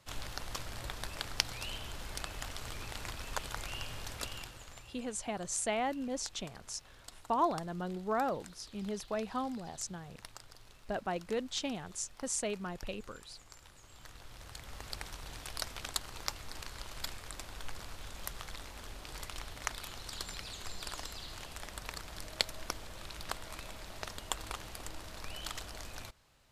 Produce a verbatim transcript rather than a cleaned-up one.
He has had a sad mischance, fallen among rogues in his way home last night, but by good chance has saved my papers.